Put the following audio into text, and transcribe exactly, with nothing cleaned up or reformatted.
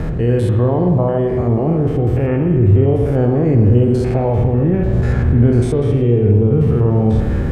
is grown by a wonderful family, the Hill family in Davis, California. You've been associated with it for almost